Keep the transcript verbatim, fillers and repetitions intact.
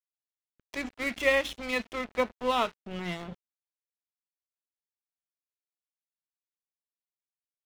Ты включаешь мне только платные.